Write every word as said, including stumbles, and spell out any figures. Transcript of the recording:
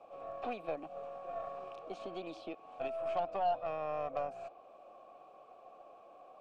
où ils veulent. Et c'est délicieux. Les Souches-en-Temps, euh, bah,